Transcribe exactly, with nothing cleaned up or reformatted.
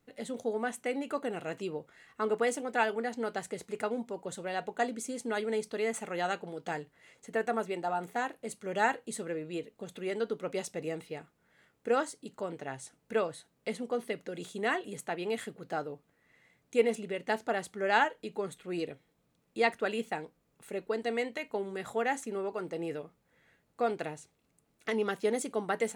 Es un juego más técnico que narrativo. Aunque puedes encontrar algunas notas que explican un poco sobre el apocalipsis, no hay una historia desarrollada como tal. Se trata más bien de avanzar, explorar y sobrevivir, construyendo tu propia experiencia. Pros y contras. Pros. Es un concepto original y está bien ejecutado. Tienes libertad para explorar y construir. Y actualizan frecuentemente con mejoras y nuevo contenido. Contras. Animaciones y combates